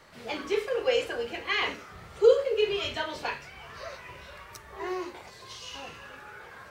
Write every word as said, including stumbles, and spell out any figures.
and different ways that we can add. Who can give me a doubles fact?